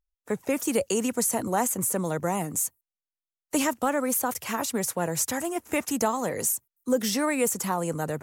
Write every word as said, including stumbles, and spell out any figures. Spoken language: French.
for fifty to eighty percent less than similar brands. They have buttery soft cashmere sweaters starting at fifty dollars, luxurious Italian leather